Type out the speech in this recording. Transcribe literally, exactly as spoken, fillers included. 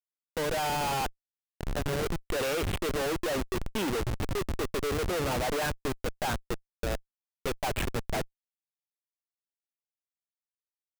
Ora interesse voi a investire, questo secondo me è una variante importante che faccio notare.